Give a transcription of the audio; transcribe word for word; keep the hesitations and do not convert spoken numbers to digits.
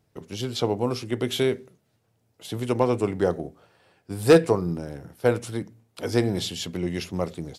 Του ζήτησε από μόνο σου και έπαιξε στη β' ομάδα του Ολυμπιακού. Δεν τον φαίνεται ότι δεν είναι στις επιλογές του Μαρτίνες.